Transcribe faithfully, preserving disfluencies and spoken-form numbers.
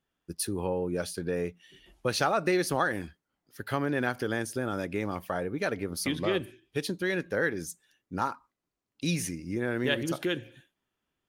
the two hole yesterday. But shout out Davis Martin for coming in after Lance Lynn on that game on Friday. We got to give him some love. Good. Pitching three and a third is not easy. You know what I mean? Yeah, we he was talk- good.